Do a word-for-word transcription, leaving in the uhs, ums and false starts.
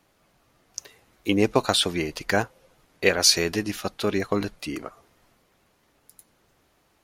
In epoca sovietica era sede di fattoria collettiva.